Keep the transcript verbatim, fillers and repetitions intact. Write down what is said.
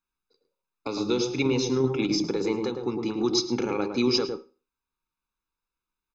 Els dos primers nuclis presenten continguts relatius a